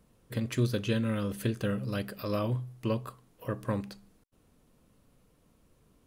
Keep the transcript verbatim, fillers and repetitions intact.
You can choose a general filter like allow, block, or prompt.